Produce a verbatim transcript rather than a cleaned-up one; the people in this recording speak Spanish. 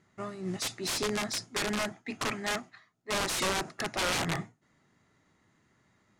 en las piscinas Bernat Picornell de la ciudad catalana.